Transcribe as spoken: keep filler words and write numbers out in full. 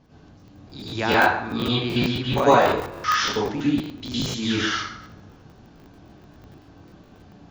Я не перебиваю, что ты пиздишь.